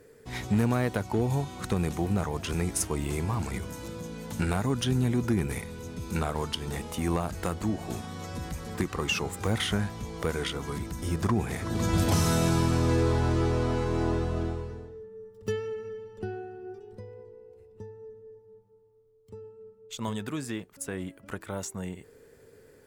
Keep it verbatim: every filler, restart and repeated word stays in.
Немає такого, хто не був народжений своєю мамою. Народження людини, народження тіла та духу. Ти пройшов перше, переживи і друге. Шановні друзі, в цей прекрасний